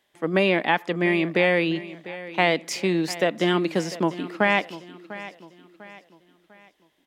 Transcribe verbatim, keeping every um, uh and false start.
for mayor after Marion Barry had to step down because of smoking crack.